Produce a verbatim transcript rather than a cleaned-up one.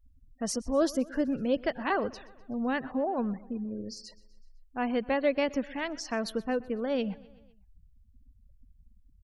I suppose they couldn't make it out and went home, he mused. I had better get to Frank's house without delay.